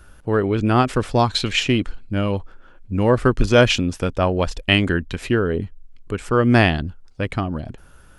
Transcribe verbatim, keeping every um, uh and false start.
For it was not for flocks of sheep, no, nor for possessions that thou wast angered to fury, but for a man, thy comrade.